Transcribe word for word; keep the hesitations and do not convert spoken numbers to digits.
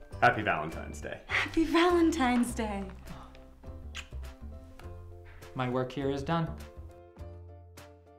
Happy Valentine's Day. Happy Valentine's Day. My work here is done.